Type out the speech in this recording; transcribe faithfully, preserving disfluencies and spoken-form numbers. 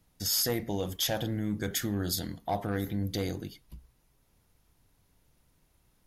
A staple of Chattanooga tourism, operating daily.